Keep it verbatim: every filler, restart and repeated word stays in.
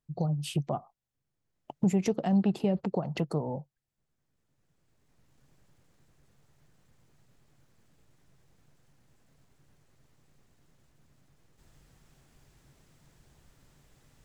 关系吧。我觉得这个 M B T I 不管这个哦。